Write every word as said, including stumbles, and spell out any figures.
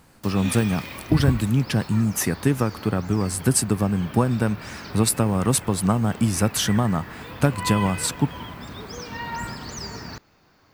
Urządzenia. Urzędnicza inicjatywa, która była zdecydowanym błędem, została rozpoznana i zatrzymana. Tak działa skuteczność.